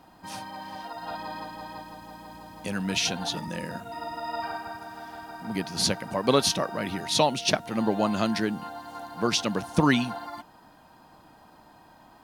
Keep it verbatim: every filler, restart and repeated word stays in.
intermissions in there. We'll get to the second part, but let's start right here. Psalms chapter number one hundred, verse number three.